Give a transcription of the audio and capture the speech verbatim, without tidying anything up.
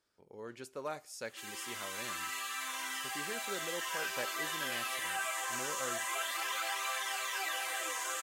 or just the last section to see how it ends. If you're here for the middle part, that isn't an accident, nor are you...